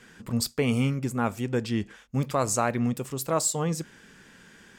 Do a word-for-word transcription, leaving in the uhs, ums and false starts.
por uns perrengues na vida de muito azar e muitas frustrações.